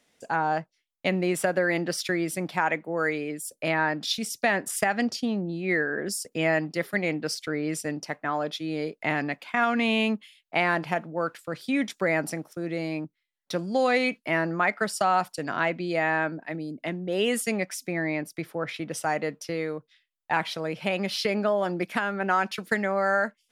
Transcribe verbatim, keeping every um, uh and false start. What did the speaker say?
uh, in these other industries and categories. And she spent seventeen years in different industries in technology and accounting, and had worked for huge brands, including Deloitte and Microsoft and I B M. I mean, amazing experience before she decided to actually hang a shingle and become an entrepreneur.